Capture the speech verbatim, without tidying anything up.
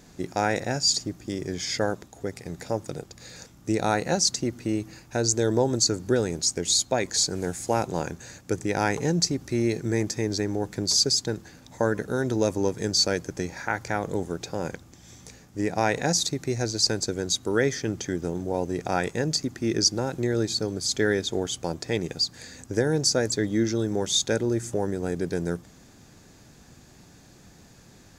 The I S T P is sharp, quick, and confident. The I S T P has their moments of brilliance, their spikes, and their flatline, but the I N T P maintains a more consistent, hard-earned level of insight that they hack out over time. The I S T P has a sense of inspiration to them, while the I N T P is not nearly so mysterious or spontaneous. Their insights are usually more steadily formulated, and their